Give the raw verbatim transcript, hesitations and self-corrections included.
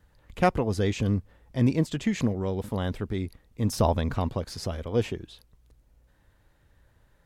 capitalization, and the institutional role of philanthropy in solving complex societal issues.